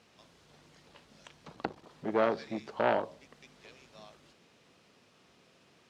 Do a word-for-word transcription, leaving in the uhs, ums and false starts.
because he thought